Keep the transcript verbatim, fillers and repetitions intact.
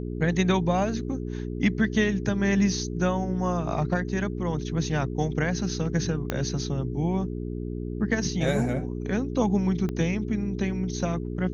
Pra entender o básico e porque ele também eles dão uma, a carteira pronta. Tipo assim, ah, compra essa ação, que essa, essa ação é boa. Porque assim, uhum. eu, não, eu não tô com muito tempo e não tenho muito saco pra